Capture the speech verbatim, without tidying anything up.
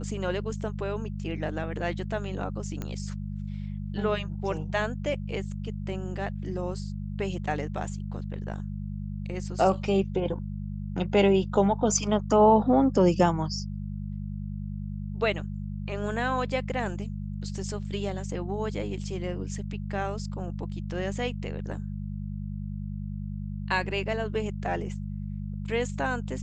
si no le gustan puede omitirlas. La verdad, yo también lo hago sin eso. Lo Ujú, sí. importante es que tenga los vegetales básicos, ¿verdad? Eso sí. Ok, pero, pero ¿y cómo cocino todo junto, digamos? Bueno, en una olla grande, usted sofría la cebolla y el chile dulce picados con un poquito de aceite, ¿verdad? Agrega los vegetales restantes